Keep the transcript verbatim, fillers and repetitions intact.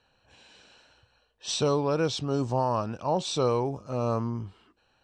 So let us move on. Also, um,